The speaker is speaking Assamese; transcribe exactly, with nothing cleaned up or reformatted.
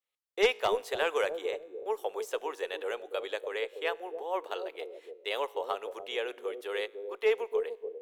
এই কাউন্সেলৰগৰাকীয়ে মোৰ সমস্যাবোৰ যেনেদৰে মোকাবিলা কৰে সেয়া মোৰ বৰ ভাল লাগে। তেওঁৰ সহানুভূতি আৰু ধৈৰ্য্যৰে গোটেইবোৰ কৰে।